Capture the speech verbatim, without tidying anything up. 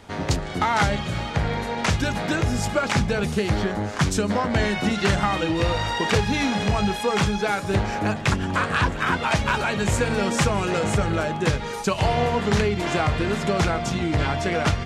Alright, this, this is a special dedication to my man D J Hollywood, because he was one of the first ones out there. And I, I, I, I, like, I like to send a little song, a little something like that, to all the ladies out there. This goes out to you now. Check it out.